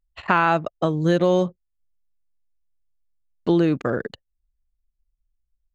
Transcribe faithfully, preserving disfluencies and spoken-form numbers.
have a little bluebird.